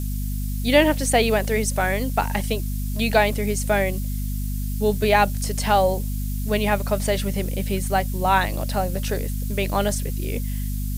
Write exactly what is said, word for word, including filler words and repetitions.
you don't have to say you went through his phone, but I think you going through his phone will be able to tell when you have a conversation with him if he's like lying or telling the truth and being honest with you.